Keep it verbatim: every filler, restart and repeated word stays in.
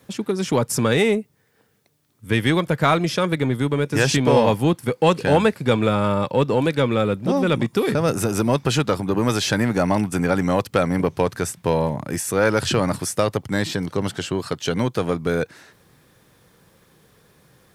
משהו כזה שהוא עצמאי, והביאו גם את הקהל משם, וגם הביאו באמת איזושהי מעורבות, ועוד עומק גם עוד עומק גם לדמות ולביטוי. זה מאוד פשוט, אנחנו מדברים על זה שנים, וגם אמרנו את זה נראה לי מאות פעמים בפודקאסט פה. ישראל איכשהו, אנחנו סטארט-אפ ניישן, כל מה שקשור לחדשנות, אבל ב...